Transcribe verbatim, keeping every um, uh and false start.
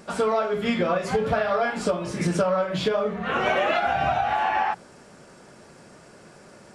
That's alright with you guys, we'll play our own song since it's our own show.